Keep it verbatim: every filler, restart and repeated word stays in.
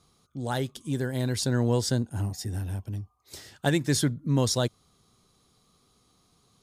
like either Anderson or Wilson. I don't see that happening. I think this would most likely